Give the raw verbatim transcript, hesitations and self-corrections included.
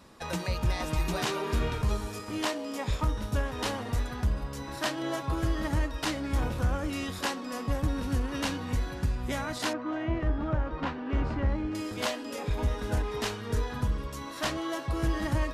ياللي حبها خلى كل هالدنيا ضايع، خلى قلبي يعشق ويهوى كل شيء.